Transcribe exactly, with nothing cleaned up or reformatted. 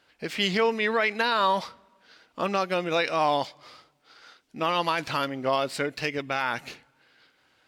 If he healed me right now, I'm not going to be like, oh, not on my timing, God, so take it back.